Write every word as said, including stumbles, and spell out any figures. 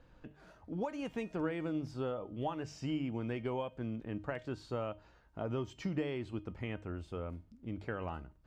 What do you think the Ravens uh, want to see when they go up and, and practice uh, uh, those two days with the Panthers um, in Carolina?